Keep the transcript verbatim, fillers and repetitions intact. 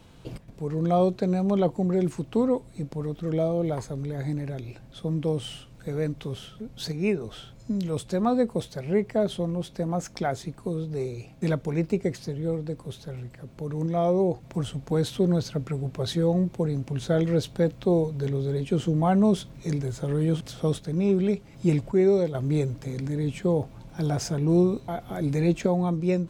Por un lado tenemos la Cumbre del Futuro y por otro lado la Asamblea General. Son dos eventos seguidos. Los temas de Costa Rica son los temas clásicos de, de la política exterior de Costa Rica. Por un lado, por supuesto, nuestra preocupación por impulsar el respeto de los derechos humanos, el desarrollo sostenible y el cuidado del ambiente, el derecho a la salud, al derecho a un ambiente